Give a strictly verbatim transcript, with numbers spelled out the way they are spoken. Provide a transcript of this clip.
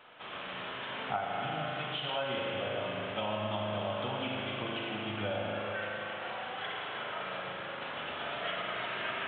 одиннадцать человек в этом головном пелотоне потихонечку убегают.